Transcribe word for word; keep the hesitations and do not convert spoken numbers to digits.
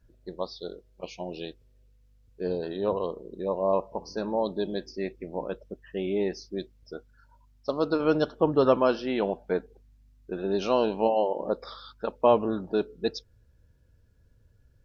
qui va se va changer. Euh, Il y aura, il y aura forcément des métiers qui vont être créés suite. Ça va devenir comme de la magie en fait. Les gens ils vont être capables de,